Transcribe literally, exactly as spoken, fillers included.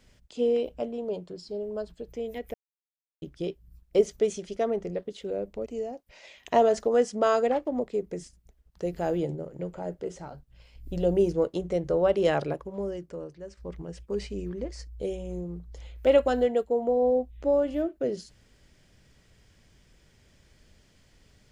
¿Qué alimentos tienen más proteína? Y que específicamente en la pechuga de pollo. Además, como es magra, como que pues te cae bien, no, no cae pesado. Y lo mismo, intento variarla como de todas las formas posibles. Em, pero cuando no como pollo, pues